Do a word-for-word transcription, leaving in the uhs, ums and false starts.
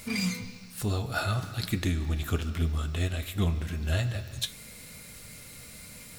flow out like you do when you go to the Blue Moon Day, like you're going to the night. That means